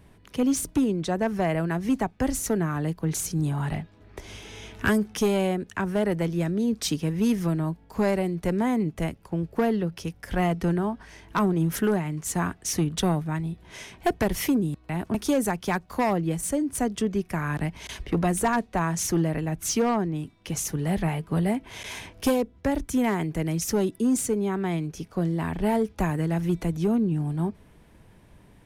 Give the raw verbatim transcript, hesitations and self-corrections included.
che li spinge ad avere una vita personale col Signore. Anche avere degli amici che vivono coerentemente con quello che credono ha un'influenza sui giovani. E per finire, una Chiesa che accoglie senza giudicare, più basata sulle relazioni che sulle regole, che è pertinente nei suoi insegnamenti con la realtà della vita di ognuno,